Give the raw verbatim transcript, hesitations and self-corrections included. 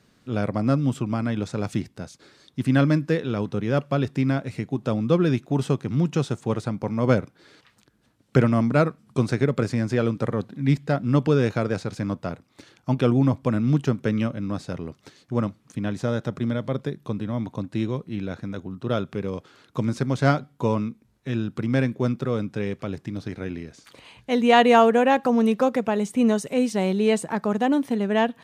la Hermandad Musulmana y los salafistas. Y finalmente, la autoridad palestina ejecuta un doble discurso que muchos se esfuerzan por no ver. Pero nombrar consejero presidencial a un terrorista no puede dejar de hacerse notar, aunque algunos ponen mucho empeño en no hacerlo. Y bueno, finalizada esta primera parte, continuamos contigo y la agenda cultural, pero comencemos ya con el primer encuentro entre palestinos e israelíes. El diario Aurora comunicó que palestinos e israelíes acordaron celebrar